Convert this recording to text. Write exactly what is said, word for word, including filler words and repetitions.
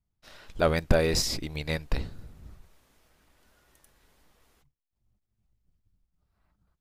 La venta es inminente.